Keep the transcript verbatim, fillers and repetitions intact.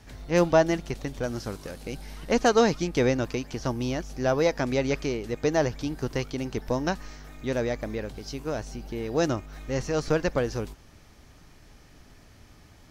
Es un banner que está entrando en sorteo, ok. Estas dos skins que ven, ok, que son mías, la voy a cambiar ya que depende de la skin que ustedes quieren que ponga. Yo la voy a cambiar, ok chicos. Así que bueno, les deseo suerte para el sorteo.